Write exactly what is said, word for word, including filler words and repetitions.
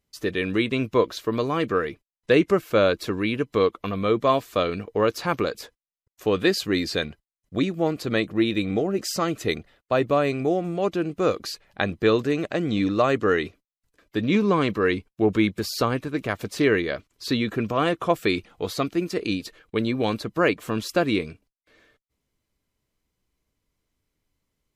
interested in reading books from a library. They prefer to read a book on a mobile phone or a tablet. For this reason, we want to make reading more exciting by buying more modern books and building a new library. The new library will be beside the cafeteria, so you can buy a coffee or something to eat when you want a break from studying.